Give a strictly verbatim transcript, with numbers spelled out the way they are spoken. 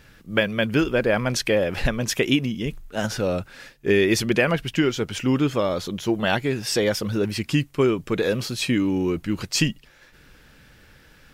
Man, man ved, hvad det er, man skal, hvad man skal ind i, ikke? Altså, øh, S M V Danmarks bestyrelse er besluttet for sådan to mærkesager, som hedder, at vi skal kigge på, på det administrative bureaukrati.